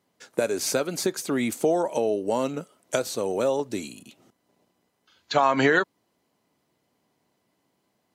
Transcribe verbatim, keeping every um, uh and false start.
That is seven six three, four oh one, S O L D. Tom here.